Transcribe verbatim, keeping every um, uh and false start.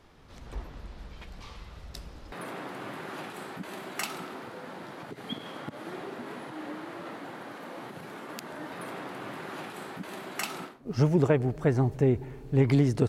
Je voudrais vous présenter l'église de